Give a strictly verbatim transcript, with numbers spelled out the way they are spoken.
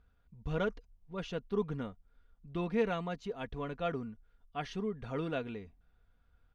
भरत व शत्रुघ्न दोघे रामाची आठवण काढून अश्रू ढाळू लागले.